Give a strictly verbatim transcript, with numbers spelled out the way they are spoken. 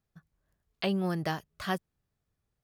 ꯑꯩꯉꯣꯟꯗ ꯊꯥꯖ